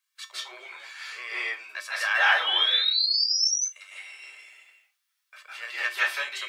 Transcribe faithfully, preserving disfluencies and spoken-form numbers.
skole nu. Øh, altså, altså, der er jo... Øh, øh, jeg, jeg, jeg fandt i